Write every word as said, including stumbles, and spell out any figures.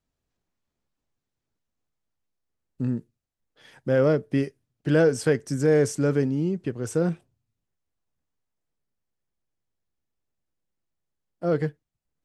Mhm. Ben ouais, puis, puis là, ça fait que tu disais Slovénie, puis après ça? Ah, ok.